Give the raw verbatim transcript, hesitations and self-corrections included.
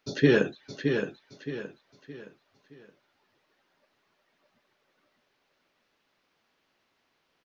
appeared, appeared, appeared, appeared, appeared.